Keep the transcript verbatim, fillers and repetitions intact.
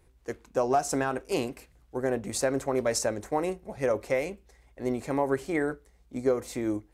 the, the less amount of ink, we're going to do seven twenty by seven twenty. We'll hit OK. And then you come over here, you go to